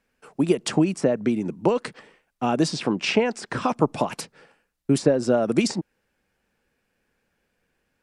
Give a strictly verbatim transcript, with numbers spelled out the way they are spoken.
We get tweets at Beating the Book. Uh, this is from Chance Copperpot, who says, uh, the VSiN